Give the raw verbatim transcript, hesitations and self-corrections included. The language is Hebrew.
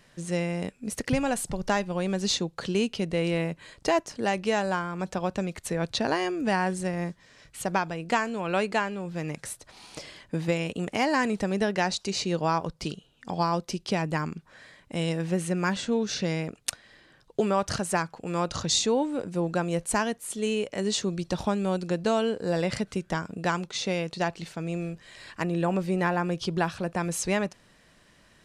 זה, מסתכלים על הספורטאי ורואים איזשהו כלי כדי, את יודעת, להגיע למטרות המקצועיות שלהם, ואז סבבה, הגענו או לא הגענו, ונקסט. ועם אלה אני תמיד הרגשתי שהיא רואה אותי, רואה אותי כאדם. וזה משהו שהוא מאוד חזק, הוא מאוד חשוב, והוא גם יצר אצלי איזשהו ביטחון מאוד גדול ללכת איתה, גם כשאת יודעת, לפעמים אני לא מבינה למה היא קיבלה החלטה מסוימת.